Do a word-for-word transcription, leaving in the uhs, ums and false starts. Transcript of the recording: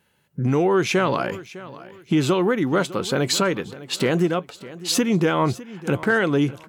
Nor shall I. He is already restless and excited, standing up, sitting down, and apparently